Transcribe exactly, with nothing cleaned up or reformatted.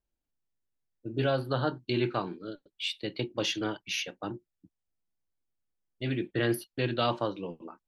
Biraz daha delikanlı, işte tek başına iş yapan, ne bileyim prensipleri daha fazla olan.